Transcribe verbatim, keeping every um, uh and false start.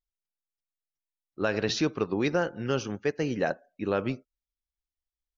L'agressió produïda no és un fet aïllat i la víctima